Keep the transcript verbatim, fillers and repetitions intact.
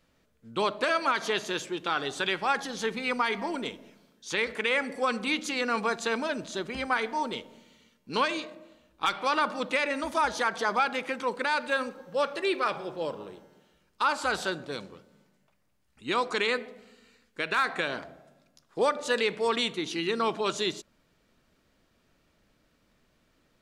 dotăm aceste spitale, să le facem să fie mai bune, să creăm condiții în învățământ, să fie mai bune. Noi, actuala putere, nu face altceva decât lucrează împotriva poporului. Asta se întâmplă. Eu cred că dacă forțele politice din opoziție